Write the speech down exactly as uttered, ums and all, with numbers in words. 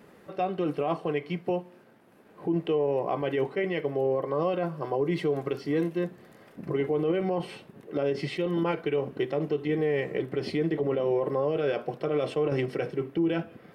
tanto el trabajo en equipo junto a María Eugenia como gobernadora, a Mauricio como presidente, porque cuando vemos la decisión macro que tanto tiene el presidente como la gobernadora de apostar a las obras de infraestructura,